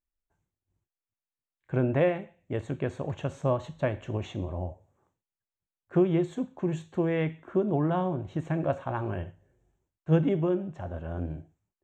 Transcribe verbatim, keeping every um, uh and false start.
그런데 예수께서 오셔서 십자가에 죽으심으로 그 예수 그리스도의 그 놀라운 희생과 사랑을 덧입은 자들은